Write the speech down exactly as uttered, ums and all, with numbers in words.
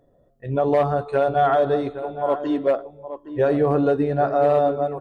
إن الله كان عليكم رقيبا. يا أيها الذين آمنوا